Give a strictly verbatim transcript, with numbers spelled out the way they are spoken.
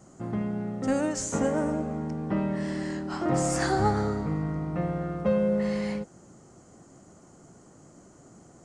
둘 수 없어.